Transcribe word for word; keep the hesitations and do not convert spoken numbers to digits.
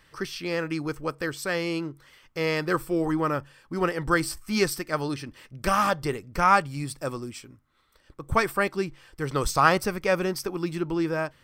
Christianity with what they're saying, and therefore we want to we want to embrace theistic evolution. God did it. God used evolution. But quite frankly, there's no scientific evidence that would lead you to believe that.